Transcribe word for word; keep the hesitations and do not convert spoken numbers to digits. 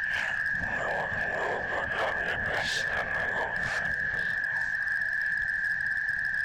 något av det bästa med golfen.